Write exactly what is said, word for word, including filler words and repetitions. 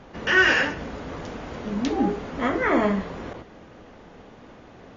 À. À.